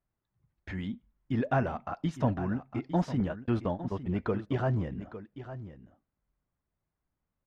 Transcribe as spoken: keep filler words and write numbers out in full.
Puis, il alla à Istanbul et enseigna deux ans dans une école iranienne.